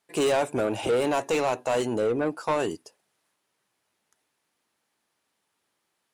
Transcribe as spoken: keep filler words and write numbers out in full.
Gaeaf mewn hen adeiladau neu mewn coed.